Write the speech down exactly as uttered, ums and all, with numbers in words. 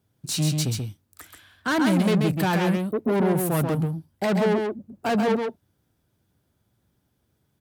iche iche a na-emebikarị ụkpụrụ ụfọdụ ebe ebe